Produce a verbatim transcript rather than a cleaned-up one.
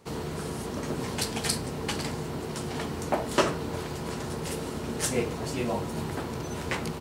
Oke, Mas Gembong.